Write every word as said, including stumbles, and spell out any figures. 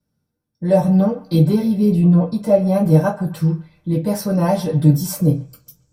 Leur nom est dérivé du nom italien des Rapetou, les personnages de Disney.